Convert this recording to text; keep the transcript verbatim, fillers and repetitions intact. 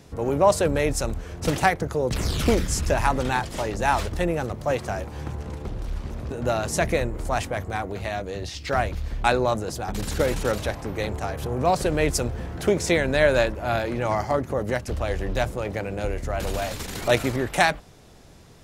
But we've also made some, some tactical tweaks to how the map plays out, depending on the play type. The second flashback map we have is Strike. I love this map. It's great for objective game types. And we've also made some tweaks here and there that uh, you know, our hardcore objective players are definitely going to notice right away. Like if you're cap